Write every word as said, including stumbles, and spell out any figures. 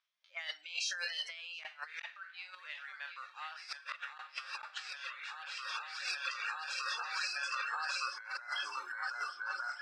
and make sure that they remember you and remember us. Absolutely.